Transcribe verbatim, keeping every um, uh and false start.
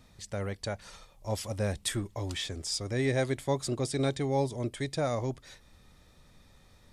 Director of the Two Oceans. So there you have it, folks. Nkosinathi Walls on Twitter. I hope